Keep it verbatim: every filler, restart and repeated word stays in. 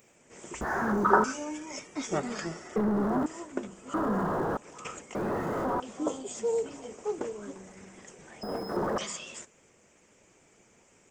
Kasi